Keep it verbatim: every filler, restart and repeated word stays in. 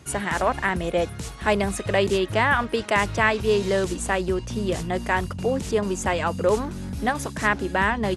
សហរដ្ឋអាមេរិកហើយនឹងសេចក្តីរាយការណ៍អំពីការចាយវាយលើវិស័យយោធានៅការខ្ពស់ជាងវិស័យអប់រំនិងសុខាភិបាលនៅ